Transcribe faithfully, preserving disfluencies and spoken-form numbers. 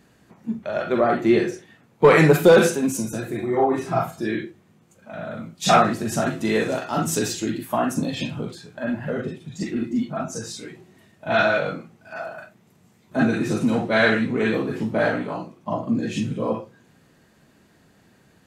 uh, the right ideas. But in the first instance, I think we always have to um, challenge this idea that ancestry defines nationhood and heritage, particularly deep ancestry, um, uh, and that this has no bearing, really, or little bearing on, on nationhood or